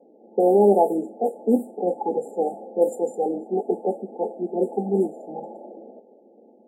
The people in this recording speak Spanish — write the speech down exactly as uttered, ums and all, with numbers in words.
Fue un obradista y precursor del socialismo utópico y del comunismo.